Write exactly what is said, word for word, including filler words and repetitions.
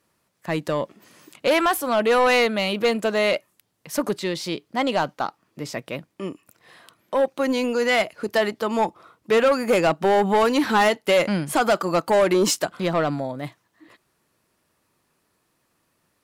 回答 A マスの両 A 面イベントで即中止。何があったでしたっけ？うん。オープニングでふたりともベロ毛がボーボーに生えて、うん、貞子が降臨した。いやほらもうね。